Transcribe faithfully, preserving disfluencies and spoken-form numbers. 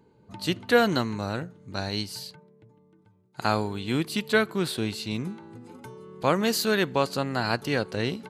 चित्र नम्बर बाइस। आऊ यो चित्रको सोइसिन परमेश्वरले वचन हाती हतै